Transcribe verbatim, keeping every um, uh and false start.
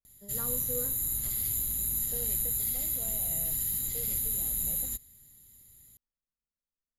Lâu chưa? Tôi thì tôi cũng mới qua à, tôi thì bây giờ để tất